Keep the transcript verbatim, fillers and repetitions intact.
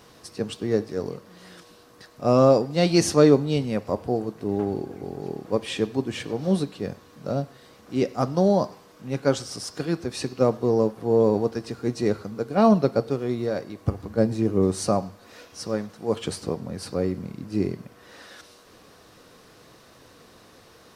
с тем, что я делаю. У меня есть свое мнение по поводу вообще будущего музыки, да, и оно, мне кажется, скрыто всегда было в вот этих идеях андеграунда, которые я и пропагандирую сам своим творчеством и своими идеями.